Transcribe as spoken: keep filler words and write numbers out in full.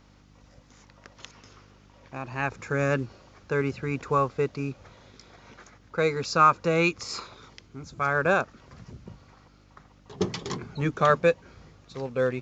About half tread, thirty-three twelve fifty. Krager soft eights. Let's fire it up. New carpet. It's a little dirty.